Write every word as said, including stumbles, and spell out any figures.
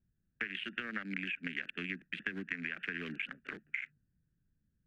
περισσότερο να μιλήσουμε γι' αυτό, γιατί πιστεύω ότι ενδιαφέρει όλους τους ανθρώπους.